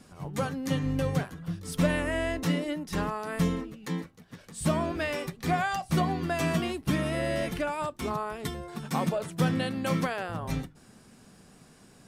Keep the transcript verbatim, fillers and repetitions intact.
Running around, spending time. So many girls, so many pick-up lines. I was running around.